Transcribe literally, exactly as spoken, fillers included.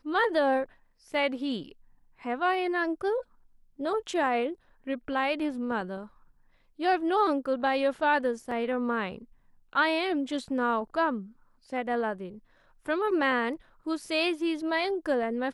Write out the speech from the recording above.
"Mother," said he, "have I an uncle?" "No, child," replied his mother. "You have no uncle by your father's side or mine." "I am just now come," said Aladdin, "from a man who says he is my uncle and my